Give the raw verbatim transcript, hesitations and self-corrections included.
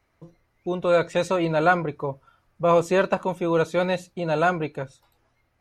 punto de acceso inalámbrico, bajo ciertas configuraciones inalámbricas.